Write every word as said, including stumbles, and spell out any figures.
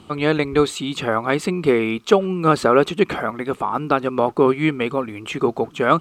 樣嘢令到市場喺星期中嘅時候咧出咗強烈嘅反彈，就莫過於美國聯儲局局長